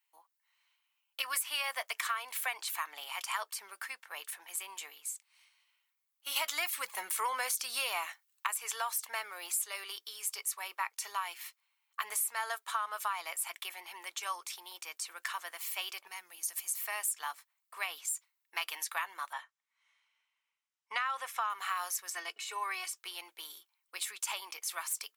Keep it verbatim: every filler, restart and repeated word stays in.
It was here that the kind French family had helped him recuperate from his injuries. He had lived with them for almost a year, as his lost memory slowly eased its way back to life, and the smell of Parma violets had given him the jolt he needed to recover the faded memories of his first love, Grace, Megan's grandmother. Now the farmhouse was a luxurious B and B, which retained its rustic